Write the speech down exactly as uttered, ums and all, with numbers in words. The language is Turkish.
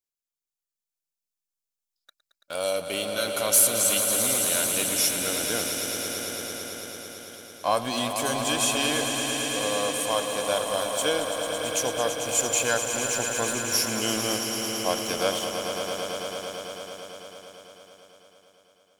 Eee, beyinden kastın zihnimi mi yani ne düşündüğümü değil mi? Abi ilk önce şeyi eee, fark eder bence. Birçok hak birçok şey hakkında çok fazla düşündüğünü fark eder.